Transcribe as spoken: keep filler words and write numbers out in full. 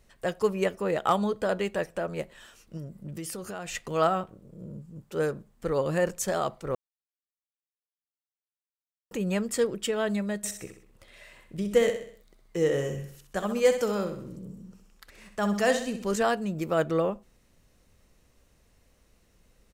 Takový, jako je A M U tady, tak tam je vysoká škola, to je pro herce a pro... Ty Němce učila německy. Víte, tam je to... Tam každý pořádný divadlo